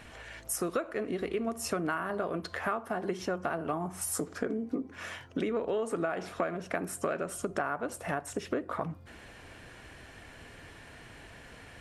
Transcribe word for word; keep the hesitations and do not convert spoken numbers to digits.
zurück in ihre emotionale und körperliche Balance zu finden. Liebe Ursula, ich freue mich ganz doll, dass du da bist. Herzlich willkommen.